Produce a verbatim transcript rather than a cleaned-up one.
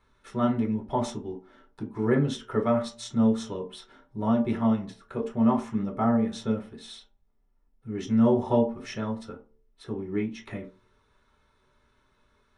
If landing were possible, the grimmest crevassed snow slopes lie behind to cut one off from the barrier surface. There is no hope of shelter till we reach Cape.